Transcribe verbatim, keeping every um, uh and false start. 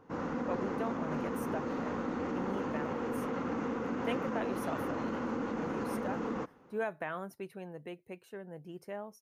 But we don't want to get stuck there. We need balance. Think about yourself for a minute. Are you stuck? Do you have balance between the big picture and the details?